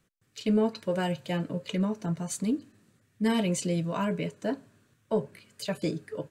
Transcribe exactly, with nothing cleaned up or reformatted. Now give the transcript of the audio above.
klimatpåverkan och klimatanpassning, näringsliv och arbete och trafik och